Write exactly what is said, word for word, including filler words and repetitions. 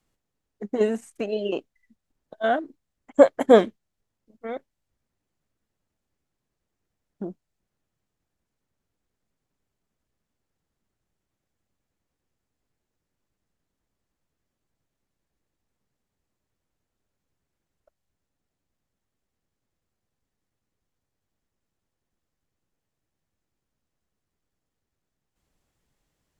Sí. Ah. Ujú.